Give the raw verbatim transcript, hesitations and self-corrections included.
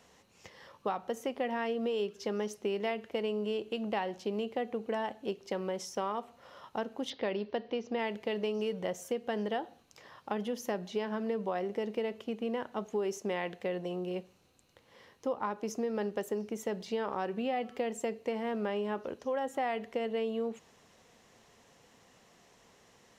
वापस से कढ़ाई में एक चम्मच तेल ऐड करेंगे, एक दालचीनी का टुकड़ा, एक चम्मच सौंफ और कुछ कड़ी पत्ते इसमें ऐड कर देंगे, दस से पंद्रह। और जो सब्जियां हमने बॉईल करके रखी थी ना, अब वो इसमें ऐड कर देंगे। तो आप इसमें मनपसंद की सब्जियां और भी ऐड कर सकते हैं। मैं यहाँ पर थोड़ा सा ऐड कर रही हूँ।